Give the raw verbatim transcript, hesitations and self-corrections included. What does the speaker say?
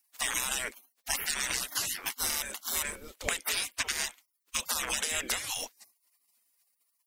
We talked about, okay, where do you go?